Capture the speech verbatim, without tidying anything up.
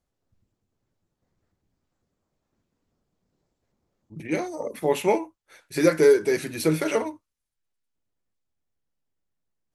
Bien, franchement. C'est-à-dire que t'a- t'avais fait du solfège avant?